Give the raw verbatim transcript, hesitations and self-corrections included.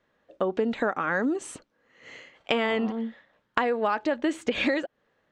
opened her arms. And Aww. I walked up the stairs.